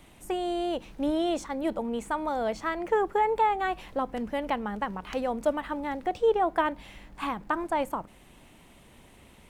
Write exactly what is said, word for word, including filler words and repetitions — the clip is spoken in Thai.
สินี่ฉันอยู่ตรงนี้เสมอฉันคือเพื่อนแกไงเราเป็นเพื่อนกันมาตั้งแต่มัธยมจนมาทำงานก็ที่เดียวกันแถมตั้งใจสอบ